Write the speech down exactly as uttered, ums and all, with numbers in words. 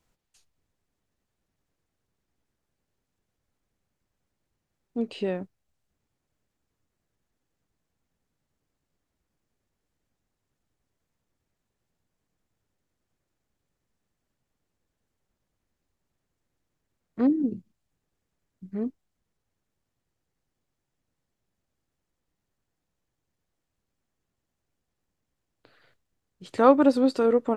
Okay. Mhm. Mhm. Ich glaube, das müsste Europa